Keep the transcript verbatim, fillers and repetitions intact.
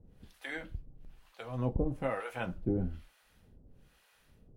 Du, det var nok om fæle fant du.